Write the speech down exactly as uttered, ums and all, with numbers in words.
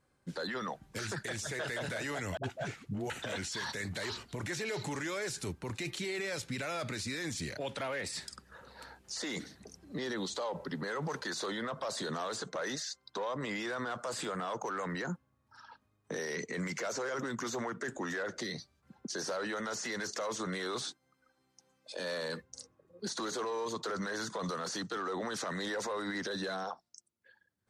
setenta y uno. El, el setenta y uno. Bueno, el setenta y uno. ¿Por qué se le ocurrió esto? ¿Por qué quiere aspirar a la presidencia? Otra vez. Sí, mire, Gustavo, primero porque soy un apasionado de este país. Toda mi vida me ha apasionado Colombia. Eh, en mi caso hay algo incluso muy peculiar que se sabe, yo nací en Estados Unidos. Eh, estuve solo dos o tres meses cuando nací, pero luego mi familia fue a vivir allá